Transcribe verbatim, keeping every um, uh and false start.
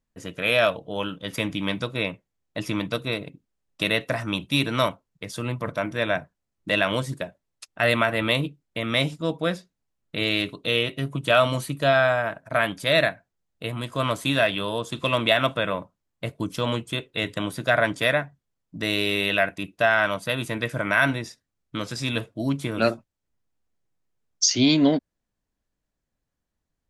que se crea o, o el sentimiento que, el sentimiento que quiere transmitir, ¿no? Eso es lo importante de la, de la música. Además de México, en México, pues, eh, he escuchado música ranchera, es muy conocida. Yo soy colombiano, pero escucho mucho este, música ranchera del artista, no sé, Vicente Fernández. No sé si lo escuches. La- sí, no,